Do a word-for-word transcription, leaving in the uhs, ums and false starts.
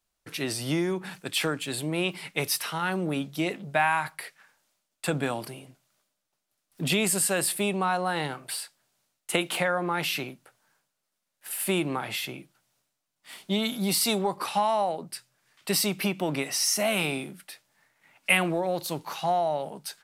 church is you, the church is me. It's time we get back to building. Jesus says, feed my lambs, take care of my sheep, feed my sheep. You, you see, we're called to see people get saved, and we're also called